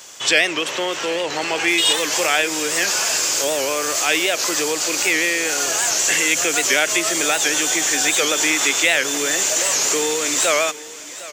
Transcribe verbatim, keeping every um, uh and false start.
जय हिंद दोस्तों, तो हम अभी जबलपुर आए हुए हैं और आइए आपको जबलपुर के एक विद्यार्थी से मिलाते हैं जो कि फिज़िकल अभी देखे आए हुए हैं। तो इनका